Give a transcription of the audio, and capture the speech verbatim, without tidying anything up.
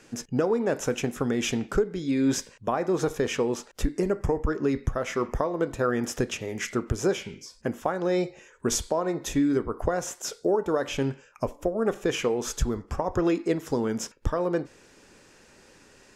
knowing that such information could be used by those officials to inappropriately pressure parliamentarians to change their positions. And finally, responding to the requests or direction of foreign officials to improperly influence parliament